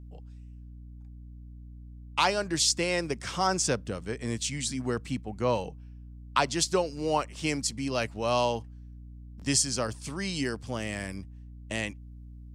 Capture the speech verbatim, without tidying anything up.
I understand the concept of it, and it's usually where people go. I just don't want him to be like, well, this is our three-year plan, and